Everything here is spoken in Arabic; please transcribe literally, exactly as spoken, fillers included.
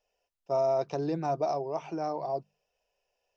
فكلمها بقى وراح لها وقعد